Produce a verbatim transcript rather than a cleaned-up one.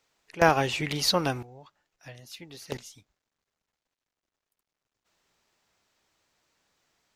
déclare à Julie son amour, à l'insu de celle-ci.